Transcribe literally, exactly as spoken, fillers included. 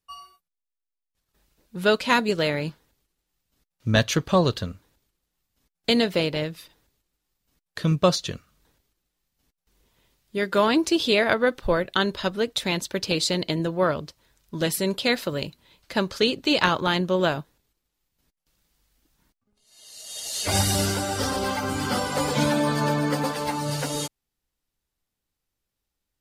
Vocabulary: metropolitan, innovative, combustion. You're going to hear a report on public transportation in the world. Listen carefully. Complete the outline below.